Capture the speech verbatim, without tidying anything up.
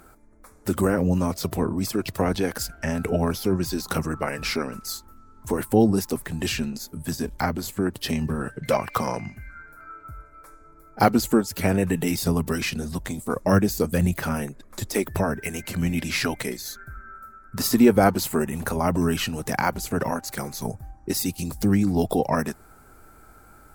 The grant will not support research projects and or services covered by insurance. For a full list of conditions, visit abbotsford chamber dot com. Abbotsford's Canada Day celebration is looking for artists of any kind to take part in a community showcase. The City of Abbotsford, in collaboration with the Abbotsford Arts Council, is seeking three local artists